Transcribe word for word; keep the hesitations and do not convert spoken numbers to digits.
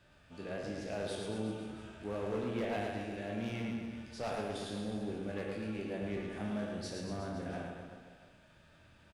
عبد العزيز آل سعود، وولي عهده الأمين صاحب السمو الملكي الأمير محمد بن سلمان بن عبد